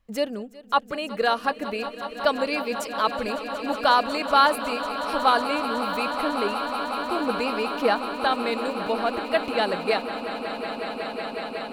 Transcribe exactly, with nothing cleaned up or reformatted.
Manager ਨੂੰ ਆਪਣੇ ਗ੍ਰਾਹਕ ਦੇ ਕਮਰੇ ਵਿੱਚ ਆਪਣੇ ਮੁਕਾਬਲੇਬਾਜ਼ ਦੇ ਹਵਾਲੇ ਨੂੰ ਵੇਖਣ ਲਈ ਘੁੰਮਦੇ ਵੇਖਿਆ ਤਾਂ ਮੈਨੂੰ ਬਹੁਤ ਘਟੀਆ ਲੱਗਿਆ।